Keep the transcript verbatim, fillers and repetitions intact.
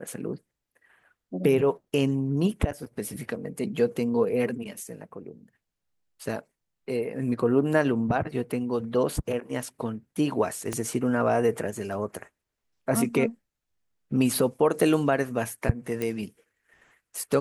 la salud. Pero en mi caso específicamente, yo tengo hernias en la columna. O sea, eh, en mi columna lumbar yo tengo dos hernias contiguas, es decir, una va detrás de la otra. Así que Ujú. mi soporte lumbar es bastante débil. Entonces, tengo